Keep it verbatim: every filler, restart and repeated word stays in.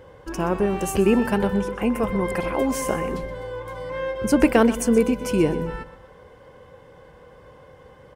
Und das Leben kann doch nicht einfach nur grau sein. Und so begann ich zu meditieren.